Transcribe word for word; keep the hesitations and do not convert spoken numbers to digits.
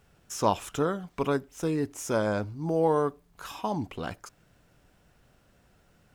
softer, but I'd say it's uh, more complex.